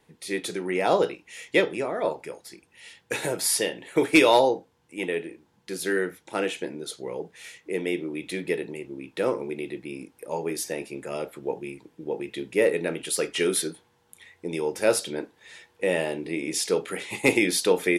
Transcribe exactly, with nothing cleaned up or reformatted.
to, to the reality. Yeah, we are all guilty of sin. We all, you know, deserve punishment in this world, and maybe we do get it, maybe we don't, and we need to be always thanking God for what we what we do get. And I mean, just like Joseph in the Old Testament, and he's still he's still faithful